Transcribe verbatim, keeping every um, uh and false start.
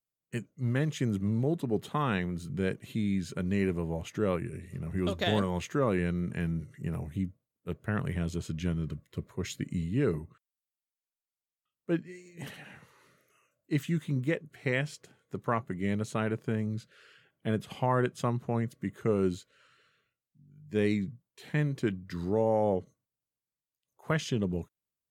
it mentions multiple times that he's a native of Australia. You know, he was okay. born in Australia, and, and, you know, he apparently has this agenda to, to push the E U. But if you can get past the propaganda side of things, and it's hard at some points because they tend to draw questionable